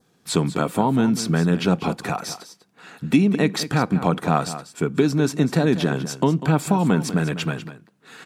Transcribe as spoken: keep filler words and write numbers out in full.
zum Performance Manager Podcast, dem Expertenpodcast für Business Intelligence und Performance Management.